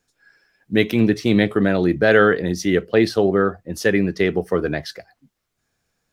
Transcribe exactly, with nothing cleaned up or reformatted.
making the team incrementally better? And is he a placeholder and setting the table for the next guy?